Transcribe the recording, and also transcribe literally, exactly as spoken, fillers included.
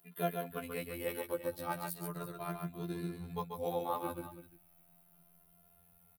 கம்பெனிக்கு ஏகப்பட்ட சார்ஜஸ் போடுறது பார்க்கும்போது ரொம்ப கோபமாகுது.